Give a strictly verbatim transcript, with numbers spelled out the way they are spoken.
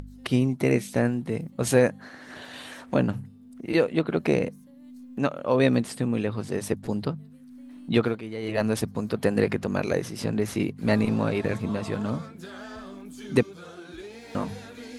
Qué interesante. O sea, bueno, yo, yo creo que, no, obviamente estoy muy lejos de ese punto. Yo creo que ya llegando a ese punto tendré que tomar la decisión de si me animo a ir al gimnasio o no. De, no.